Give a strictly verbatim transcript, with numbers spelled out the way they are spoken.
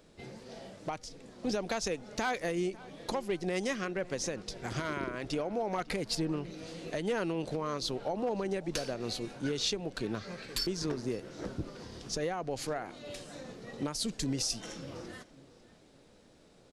but Uzam ka say coverage na enye one hundred percent aha nti omo omo aka akire no enye anu nko anso omo omo nya bi dada no so ye hyemu kena measles there say ya abofra na so to mesi